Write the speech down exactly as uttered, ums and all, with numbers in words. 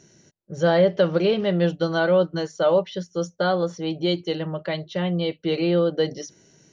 За это время международное сообщество стало свидетелем окончания периода диспутов.